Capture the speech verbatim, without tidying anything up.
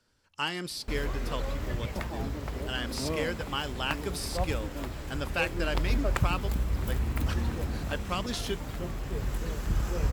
I am scared to tell people what to do, and I am scared that my lack of skill and the fact that I maybe probably like I probably should